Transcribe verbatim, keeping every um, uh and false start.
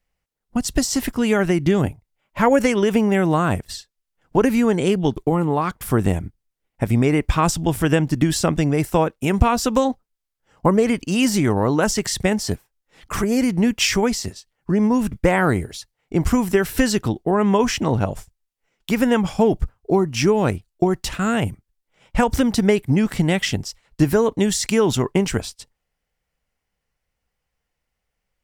What specifically are they doing? How are they living their lives? What have you enabled or unlocked for them? Have you made it possible for them to do something they thought impossible? Or made it easier or less expensive? Created new choices, removed barriers, improved their physical or emotional health, given them hope or joy or time, help them to make new connections, develop new skills or interests,